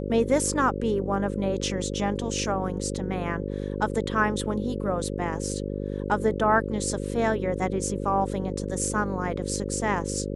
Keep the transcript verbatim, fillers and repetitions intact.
May this not be one of nature's gentle showings to man of the times when he grows best, of the darkness of failure that is evolving into the sunlight of success.